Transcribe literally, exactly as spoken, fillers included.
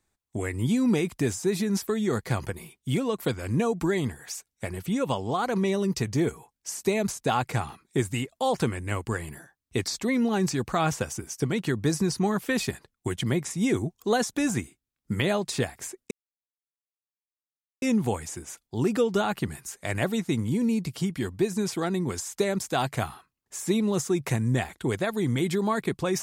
When you make decisions for your company, you look for the no-brainers. And if you have a lot of mailing to do, Stamps dot com is the ultimate no-brainer. It streamlines your processes to make your business more efficient, which makes you less busy. Mail checks, invoices, legal documents, and everything you need to keep your business running with Stamps dot com. Seamlessly connect with every major marketplace